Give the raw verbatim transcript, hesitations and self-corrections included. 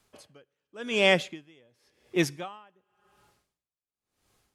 But let me ask you this. Is God